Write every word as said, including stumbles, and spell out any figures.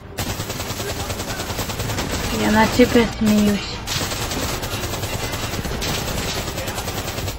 Я на тебя смеюсь.